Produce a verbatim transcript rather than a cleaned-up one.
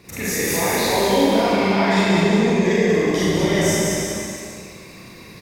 O que você faz ao longar a imagem do mundo negro que banha